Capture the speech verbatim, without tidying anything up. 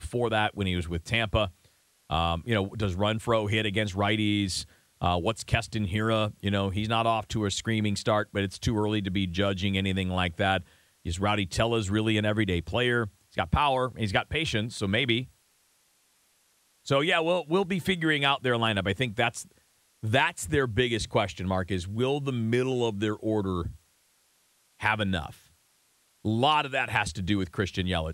before that when he was with Tampa. Um, you know, does Renfroe hit against righties? Uh, what's Keston Hiura? You know, he's not off to a screaming start, but it's too early to be judging anything like that. Is Rowdy Tellez really an everyday player? He's got power. He's got patience, so maybe. So, yeah, we'll, we'll be figuring out their lineup. I think that's that's their biggest question mark is, will the middle of their order have enough? A lot of that has to do with Christian Yelich.